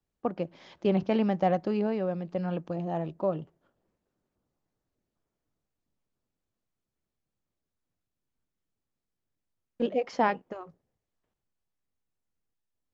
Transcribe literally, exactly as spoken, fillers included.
porque tienes que alimentar a tu hijo y obviamente no le puedes dar alcohol. Exacto.